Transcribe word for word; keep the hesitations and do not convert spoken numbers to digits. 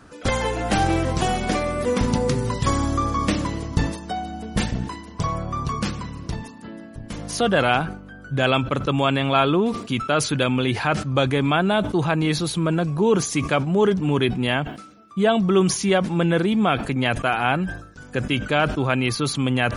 Saudara, dalam pertemuan yang lalu kita sudah melihat bagaimana Tuhan Yesus menegur sikap murid-muridnya yang belum siap menerima kenyataan ketika Tuhan Yesus menyatakan